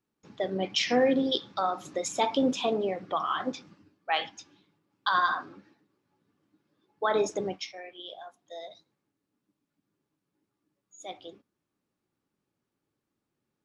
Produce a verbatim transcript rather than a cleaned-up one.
the maturity of the second ten-year bond, right? Um, what is the maturity of the second